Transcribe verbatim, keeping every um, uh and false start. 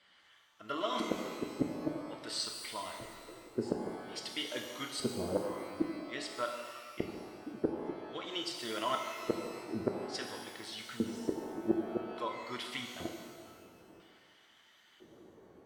And the last of the supply needs to be a good supply. Yes, but it, what you need to do, and I simple because you can got good feedback.